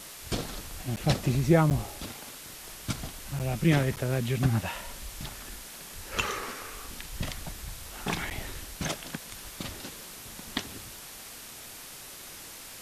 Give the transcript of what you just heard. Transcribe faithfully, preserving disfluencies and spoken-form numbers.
Infatti ci siamo alla prima vetta della giornata.